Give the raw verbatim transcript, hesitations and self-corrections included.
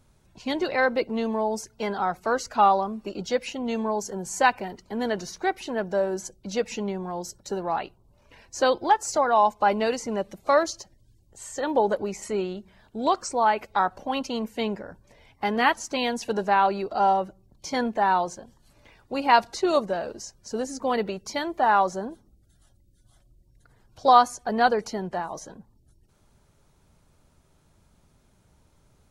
Hindu-Arabic numerals in our first column, the Egyptian numerals in the second, and then a description of those Egyptian numerals to the right. So let's start off by noticing that the first symbol that we see looks like our pointing finger, and that stands for the value of ten thousand. We have two of those, so this is going to be ten thousand plus another ten thousand.